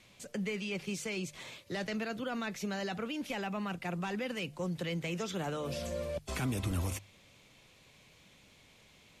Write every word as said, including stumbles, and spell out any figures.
de dieciséis. La temperatura máxima de la provincia la va a marcar Valverde con treinta y dos grados. Cambia tu negocio.